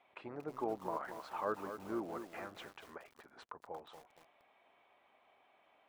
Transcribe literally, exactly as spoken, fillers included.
King of the Gold Mines hardly knew what answer to make to this proposal.